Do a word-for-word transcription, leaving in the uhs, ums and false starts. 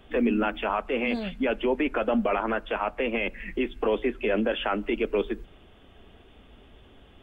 से मिलना चाहते हैं या जो भी कदम बढ़ाना चाहते हैं इस प्रोसेस के अंदर, शांति के प्रोसेस